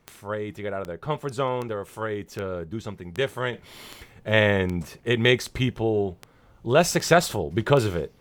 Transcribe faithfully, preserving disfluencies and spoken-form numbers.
afraid to get out of their comfort zone. They're afraid to do something different. And it makes people less successful because of it.